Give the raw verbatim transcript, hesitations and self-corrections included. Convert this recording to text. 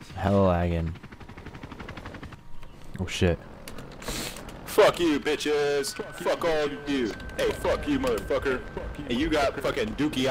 Hella lagging. Oh shit. Fuck you, bitches. Fuck all you. Hey, fuck you, motherfucker. And you got fucking dookie